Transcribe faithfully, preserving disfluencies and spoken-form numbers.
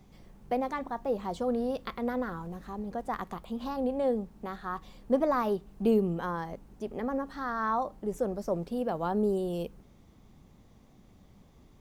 เป็นอาการปกติค่ะช่วงนี้หน้าหนาวนะคะมันก็จะอากาศแห้งๆนิดนึงนะคะไม่เป็นไรดื่มจิบน้ำมันมะพร้าวหรือส่วนผสมที่แบบว่ามี